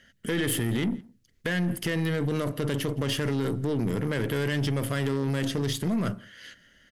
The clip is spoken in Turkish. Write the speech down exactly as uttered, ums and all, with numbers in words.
Öyle söyleyeyim. Ben kendimi bu noktada çok başarılı bulmuyorum. Evet, öğrencime faydalı olmaya çalıştım ama